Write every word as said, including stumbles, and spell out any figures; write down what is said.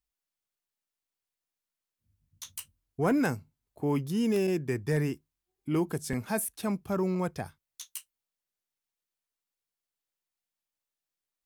Wannan kogi ne da dare lokacin hasken farin wata.